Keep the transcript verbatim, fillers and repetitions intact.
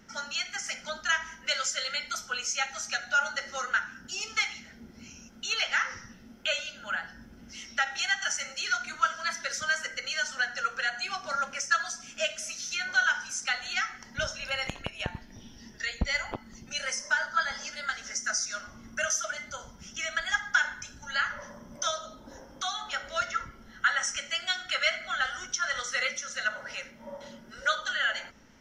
Respondientes en contra de los elementos policíacos que actuaron de forma indebida, ilegal e inmoral. También ha trascendido que hubo algunas personas detenidas durante el operativo, por lo que estamos exigiendo a la Fiscalía los libere de inmediato. Reitero mi respaldo a la libre manifestación, pero sobre todo, y de manera particular, todo, todo mi apoyo a las que tengan que ver con la lucha de los derechos de la mujer. No toleraremos